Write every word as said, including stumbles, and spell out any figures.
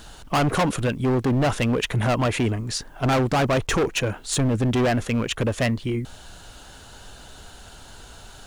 I am confident you will do nothing which can hurt my feelings, and I will die by torture sooner than do anything which could offend you.